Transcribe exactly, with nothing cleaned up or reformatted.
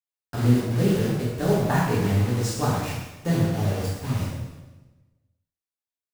A minute later, it fell back again with a splash. Then all was quiet.